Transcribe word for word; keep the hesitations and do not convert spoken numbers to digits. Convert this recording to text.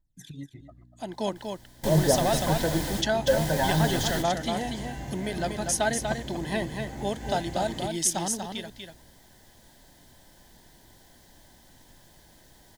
unquote उन्होंने सवाल का भी पूछा, यहाँ जो शरणार्थी हैं उनमें लगभग सारे पख्तून हैं और तालिबान के लिए सहानुभूति रखती